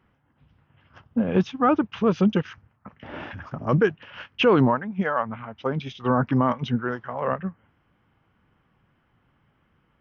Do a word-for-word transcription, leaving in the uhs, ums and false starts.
It's a rather pleasant, if a bit chilly morning here on the high plains east of the Rocky Mountains in Greeley, Colorado.